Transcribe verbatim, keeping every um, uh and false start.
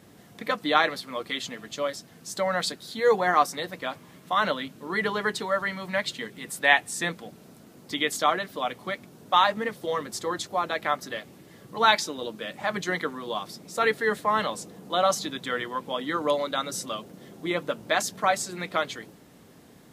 Pick up the items from the location of your choice, store in our secure warehouse in Ithaca, finally, redeliver to wherever you move next year. It's that simple. To get started, fill out a quick five minute form at storage squad dot com today. Relax a little bit, have a drink of Roelof's, study for your finals. Let us do the dirty work while you're rolling down the slope. We have the best prices in the country.